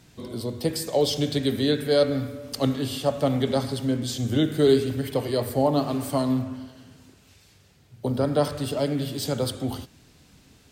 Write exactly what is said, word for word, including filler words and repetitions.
so Textausschnitte gewählt werden. Und ich habe dann gedacht, das ist mir ein bisschen willkürlich, ich möchte doch eher vorne anfangen. Und dann dachte ich, eigentlich ist ja das Buch